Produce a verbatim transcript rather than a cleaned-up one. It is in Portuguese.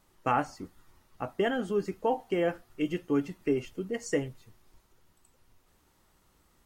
Fácil, apenas use qualquer editor de texto decente.